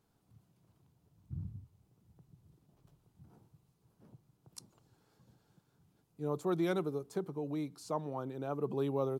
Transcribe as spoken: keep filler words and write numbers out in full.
You know, toward the end of a typical week, someone inevitably, whether